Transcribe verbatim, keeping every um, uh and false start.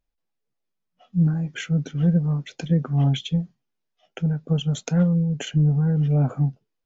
"Najprzód wyrwał cztery gwoździe, które pozostały i utrzymywały blachę."